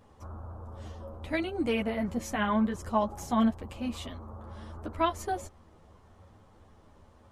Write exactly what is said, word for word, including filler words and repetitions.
Turning data into sound is called sonification. The process